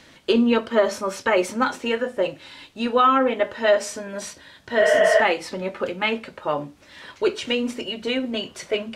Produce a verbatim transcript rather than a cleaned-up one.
in your personal space. And that's the other thing, you are in a person's personal space when you're putting makeup on, which means that you do need to think